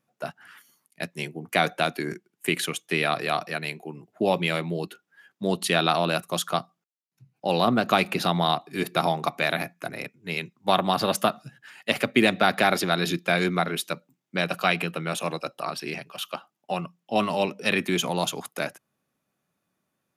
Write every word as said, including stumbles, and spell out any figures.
että, että niin kuin käyttäytyy fiksusti ja, ja, ja niin kuin huomioi muut, muut siellä olijat, koska ollaan me kaikki samaa yhtä honkaperhettä, niin, niin varmaan sellaista ehkä pidempää kärsivällisyyttä ja ymmärrystä meiltä kaikilta myös odotetaan siihen, koska on, on erityisolosuhteet.